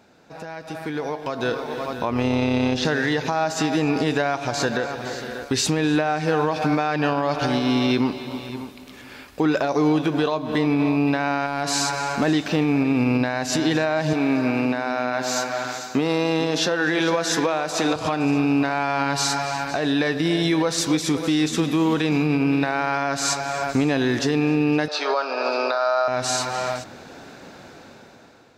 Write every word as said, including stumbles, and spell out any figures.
في العقد ومن شر حاسد إذا حسد بسم الله الرحمن الرحيم قل أعوذ برب الناس ملك الناس إله الناس من شر الوسواس الخناس الذي يوسوس في صدور الناس من الجنة والناس